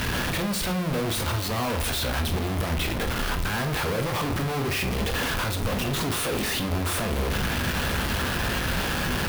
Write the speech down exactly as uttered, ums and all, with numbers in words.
Kenstone knows the Hussar officer has been invited, and, however hoping or wishing it, has but little faith he will fail.